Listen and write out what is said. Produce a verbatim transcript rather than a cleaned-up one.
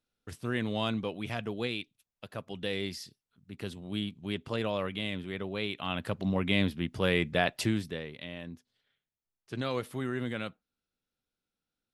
we're three and one, but we had to wait a couple days because we, we had played all our games. We had to wait on a couple more games to be played that Tuesday. And to know if we were even going to